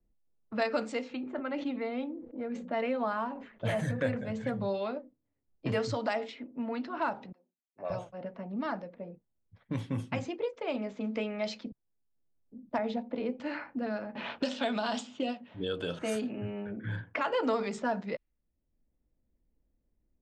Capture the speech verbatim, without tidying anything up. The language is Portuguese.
Vai acontecer fim de semana que vem, e eu estarei lá, porque essa eu quero ver se é boa. E deu sold out muito rápido. A Nossa. galera tá animada pra ir. Aí sempre tem, assim, tem acho que tarja preta da, da farmácia, Meu Deus. tem cada nome, sabe?